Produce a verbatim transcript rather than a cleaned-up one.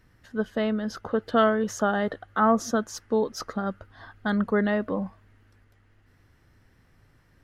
The famous Qatari side Al Sadd Sports Club and Grenoble.